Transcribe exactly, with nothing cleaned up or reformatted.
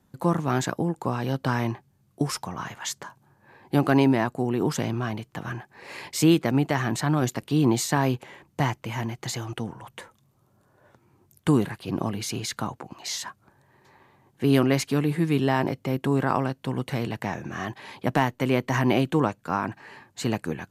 Korvaansa ulkoa jotain uskolaivasta, jonka nimeä kuuli usein mainittavan. Siitä, mitä hän sanoista kiinni sai, päätti hän, että se on tullut. Tuirakin oli siis kaupungissa. Viion leski oli hyvillään, ettei Tuira ole tullut heillä käymään, ja päätteli, että hän ei tulekaan, sillä kyllä